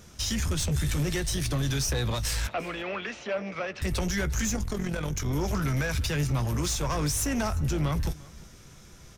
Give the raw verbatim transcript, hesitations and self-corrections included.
Les chiffres sont plutôt négatifs dans les Deux-Sèvres. À Mauléon, l'Essiam va être étendu à plusieurs communes alentours. Le maire Pierre-Yves Marollo sera au Sénat demain pour